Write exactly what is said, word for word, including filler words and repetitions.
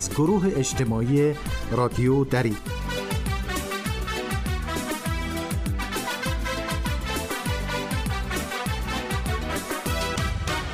گروه اجتماعی رادیو دری.